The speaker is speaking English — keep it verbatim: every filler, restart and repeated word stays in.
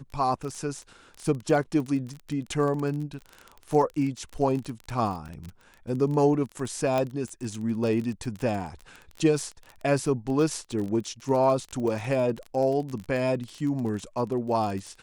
hypothesis subjectively d- determined for each point of time, and the motive for sadness is related to that, just as a blister which draws to a head all the bad humors otherwise